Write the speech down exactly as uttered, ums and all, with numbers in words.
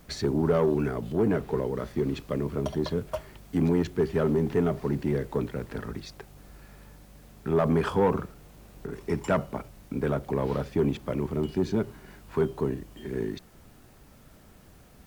asegura una buena colaboración hispano-francesa y muy especialmente en la política contraterrorista. La mejor etapa de la colaboración hispano-francesa fue con... Eh,